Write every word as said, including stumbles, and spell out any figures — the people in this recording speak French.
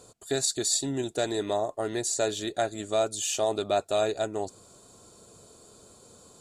Presque simultanément, un messager arriva du champ de bataille annonçant